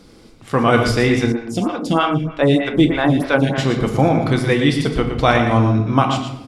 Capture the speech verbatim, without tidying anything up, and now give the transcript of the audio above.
from overseas, and some of the time they, the big names don't actually perform because they're used to playing on much